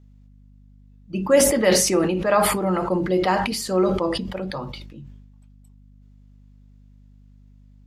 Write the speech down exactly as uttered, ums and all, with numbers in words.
Di queste versioni però furono completati solo pochi prototipi.